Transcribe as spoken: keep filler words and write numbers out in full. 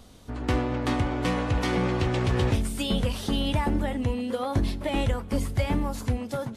Sigue girando el mundo, pero que estemos juntos.